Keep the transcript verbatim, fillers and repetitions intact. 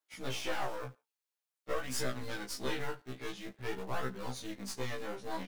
in the shower thirty-seven minutes later because you paid the water bill, so you can stay in there as long